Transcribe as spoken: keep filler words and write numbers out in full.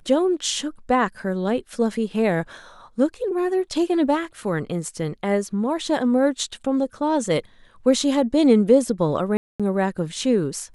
Joan shook back her light fluffy hair, looking rather taken aback for an instant as Marcia emerged from the closet where she had been invisible arranging a rack of shoes.